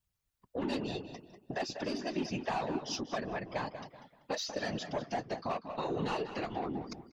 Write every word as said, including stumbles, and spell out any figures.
Una nit, després de visitar un supermercat, és transportat de cop a un altre món.